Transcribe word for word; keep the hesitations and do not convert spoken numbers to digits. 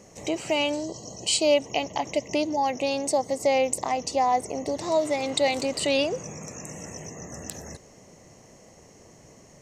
different shape and attractive modern sofa sets ideas in two thousand twenty-three.